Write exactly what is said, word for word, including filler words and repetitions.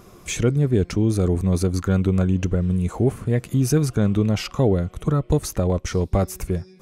W średniowieczu, zarówno ze względu na liczbę mnichów, jak i ze względu na szkołę, która powstała przy opactwie.